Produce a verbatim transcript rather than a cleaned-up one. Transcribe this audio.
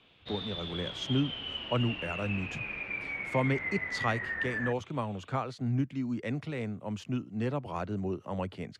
bund i regulær snyd, og nu er der nyt. For med et træk gav norske Magnus Carlsen nyt liv i anklagen om snyd netop rettet mod amerikanske